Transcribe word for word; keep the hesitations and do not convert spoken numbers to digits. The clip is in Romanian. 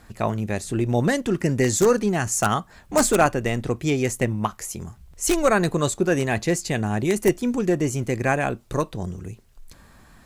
a Universului, momentul când dezordinea sa, măsurată de entropie, este maximă. Singura necunoscută din acest scenariu este timpul de dezintegrare al protonului.